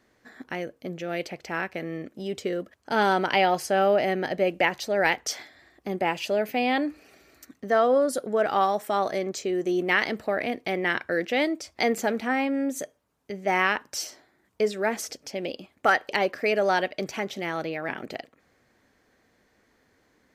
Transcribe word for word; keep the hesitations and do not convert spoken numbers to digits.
I enjoy TikTok and YouTube. Um, I also am a big Bachelorette and Bachelor fan. Those would all fall into the not important and not urgent. And sometimes that is rest to me, but I create a lot of intentionality around it.